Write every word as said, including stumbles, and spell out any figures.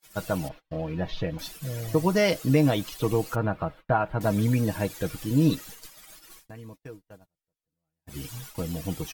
方もいらっしゃいました。そこで目が行き届かなかった、ただ耳に入った時に何も手を打たなかった。これもう本当衝